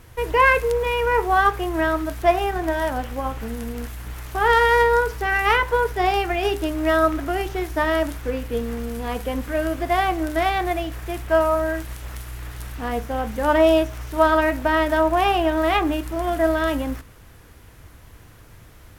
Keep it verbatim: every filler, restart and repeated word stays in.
In the garden they were walking round the pail, and I was walking, while sour apples they were eating round the bushes I was creeping. I can prove that I'm the man that eats the core. I saw Johnny swallowed by the whale, and he pulled a lion's